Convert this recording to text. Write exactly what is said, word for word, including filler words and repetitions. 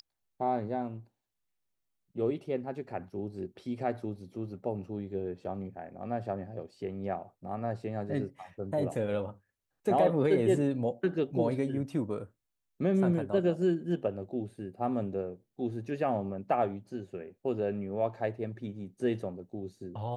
他很像有一天他去砍竹子，劈开竹子，竹子蹦出一个小女孩，然后那小女孩有仙药，然后那仙药就是长生不太老。扯了吧？这该不会也是某这个某一个 YouTuber？没有没有没有，这个是日本的故事，他们的故事就像我们大禹治水或者女娲开天辟地这一种的故事。哦